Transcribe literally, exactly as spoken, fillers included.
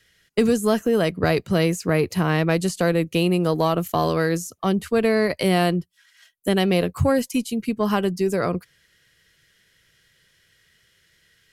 It was luckily like right place, right time. I just started gaining a lot of followers on Twitter, and then I made a course teaching people how to do their own